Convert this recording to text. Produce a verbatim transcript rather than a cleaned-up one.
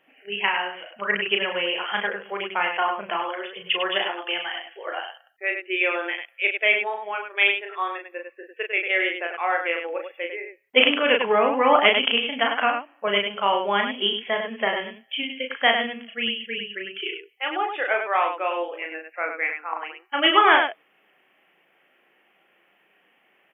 we have, we're going to be giving away one hundred forty-five thousand dollars in Georgia, Alabama, and Florida. Good deal. And if they want more information on the specific areas that are available, what should they do? They can go to grow rural education dot com, or they can call one eight seven seven, two six seven, three three three two. And what's your overall goal in this program, Colleen? And we want to